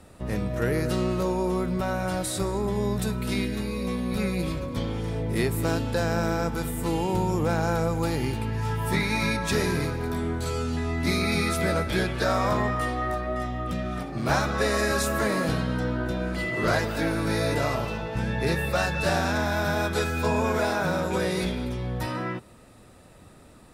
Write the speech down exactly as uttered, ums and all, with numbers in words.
And pray the Lord my soul to keep. If I die before I wake, feed Jake, he's been a good dog, my best friend, right through it all. If I die before I wake,